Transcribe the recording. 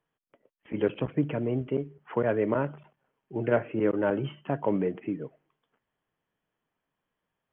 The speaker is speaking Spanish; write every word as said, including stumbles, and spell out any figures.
Filosóficamente fue además un racionalista convencido.